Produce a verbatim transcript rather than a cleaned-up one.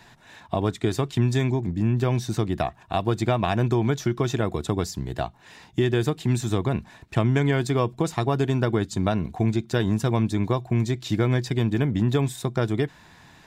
아버지께서 김진국 민정수석이다. 아버지가 많은 도움을 줄 것이라고 적었습니다. 이에 대해서 김 수석은 변명의 여지가 없고 사과드린다고 했지만 공직자 인사검증과 공직 기강을 책임지는 민정수석 가족의